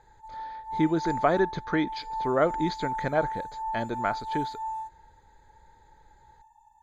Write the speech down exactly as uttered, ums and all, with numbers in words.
He was invited to preach throughout eastern Connecticut and in Massachusetts.